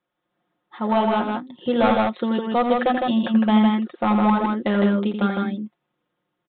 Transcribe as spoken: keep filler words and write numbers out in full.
However, he lost to Republican incumbent Samuel L. Devine.